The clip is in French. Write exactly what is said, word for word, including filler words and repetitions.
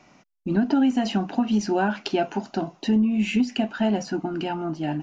Une autorisation provisoire qui a pourtant tenu jusqu'après la Seconde Guerre mondiale.